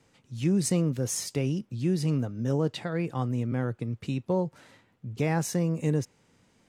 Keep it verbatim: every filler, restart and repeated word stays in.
using the state, using the military on the American people, gassing in a